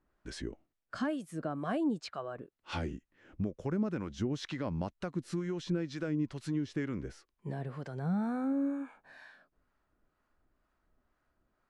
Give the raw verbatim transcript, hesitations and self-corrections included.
ですよ。海図が毎日変わる。はい。もうこれまでの常識が全く通用しない時代に突入しているんです。なるほどな。